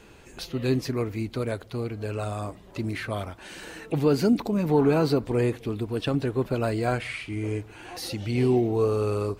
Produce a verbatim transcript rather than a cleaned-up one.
studenților viitori actori de la Timișoara. Văzând cum evoluează proiectul, după ce am trecut pe la Iași, Sibiu,